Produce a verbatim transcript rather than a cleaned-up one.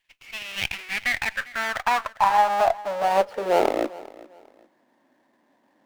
see another episode of On Mad Men.